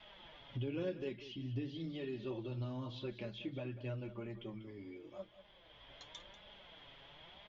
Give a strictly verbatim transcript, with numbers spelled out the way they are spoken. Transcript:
De l'index, il désignait les ordonnances qu'un subalterne collait au mur.